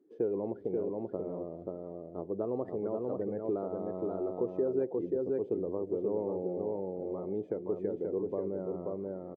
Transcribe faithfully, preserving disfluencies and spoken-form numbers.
לא מכינה אותך, העבודה לא מכינה אותך באמת לקושי הזה, כי בסופו של דבר זה לא, אני מאמין שהקושי הגדול בא מה...